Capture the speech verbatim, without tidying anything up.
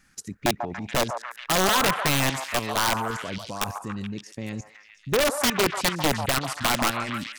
people, because a lot of fans of rivals like Boston and Knicks fans, they'll see their team get bounced by Miami